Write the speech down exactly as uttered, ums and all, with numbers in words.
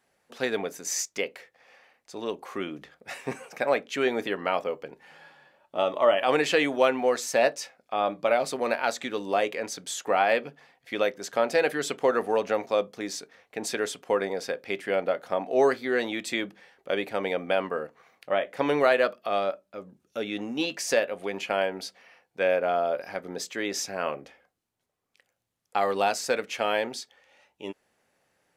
Play them with a stick. It's a little crude. It's kind of like chewing with your mouth open. Um, all right, I'm going to show you one more set, um, but I also want to ask you to like and subscribe if you like this content. If you're a supporter of World Drum Club, please consider supporting us at patreon dot com or here on YouTube by becoming a member. All right, coming right up, uh, a, a unique set of wind chimes that uh, have a mysterious sound. Our last set of chimes, in